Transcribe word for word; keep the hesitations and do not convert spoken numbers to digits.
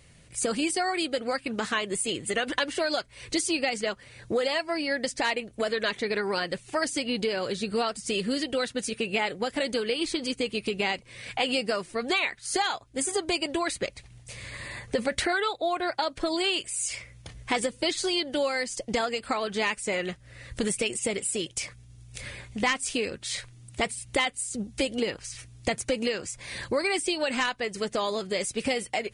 So he's already been working behind the scenes. And I'm, I'm sure, look, just so you guys know, whenever you're deciding whether or not you're going to run, the first thing you do is you go out to see whose endorsements you can get, what kind of donations you think you can get, and you go from there. So this is a big endorsement. The Fraternal Order of Police has officially endorsed Delegate Carl Jackson for the state Senate seat. That's huge. That's that's big news. That's big news. We're going to see what happens with all of this because